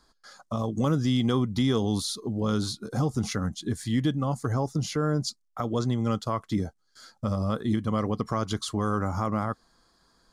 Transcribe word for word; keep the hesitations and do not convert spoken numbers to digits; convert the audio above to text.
Uh, one of the no deals was health insurance. If you didn't offer health insurance, I wasn't even going to talk to you. Uh, you no matter what the projects were, or how,